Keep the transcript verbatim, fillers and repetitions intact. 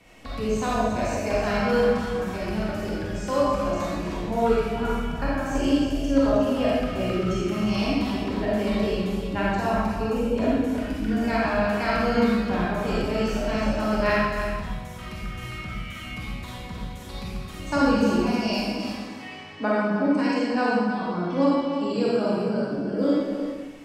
Vì sau một phép sẽ kéo dài hơn, kèm theo các triệu chứng sốt và giảm mồ hôi. Các bác sĩ chưa có kinh nghiệm về điều trị thai nghén cũng dẫn đến thì làm cho cái viêm nhiễm nâng cao cao hơn và có thể gây sỏi thai cho người ta. Sau điều trị thai nghén bằng hút thai chân không hoặc bằng thuốc thì yêu cầu những người phụ nữ